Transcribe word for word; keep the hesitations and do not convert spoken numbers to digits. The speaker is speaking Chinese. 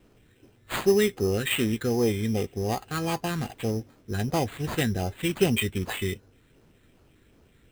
斯威格是一个位于美国阿拉巴马州兰道夫县的非建制地区。